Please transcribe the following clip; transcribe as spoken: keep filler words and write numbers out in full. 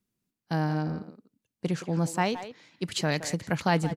э, перешел на сайт и почитал. Я, кстати, прошла один